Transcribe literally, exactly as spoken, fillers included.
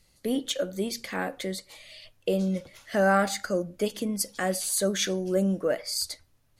speech of these characters in her article Dickens as Social Linguist.